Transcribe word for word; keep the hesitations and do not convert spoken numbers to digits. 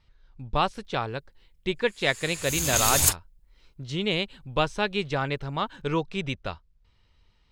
बस्स चालक टिकट चैक्करें करी नराज हा जि'नें बस्सा गी जाने थमां रोकी दित्ता।